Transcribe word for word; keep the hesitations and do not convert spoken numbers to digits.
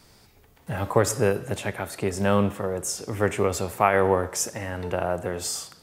Now, of course, the, the Tchaikovsky is known for its virtuoso fireworks, and uh, there's